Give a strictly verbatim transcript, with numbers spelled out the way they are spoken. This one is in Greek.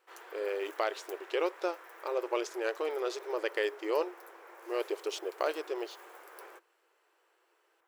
ε, υπάρχει στην επικαιρότητα, αλλά το Παλαιστινιακό είναι ένα ζήτημα δεκαετιών, με ό,τι αυτό συνεπάγεται, με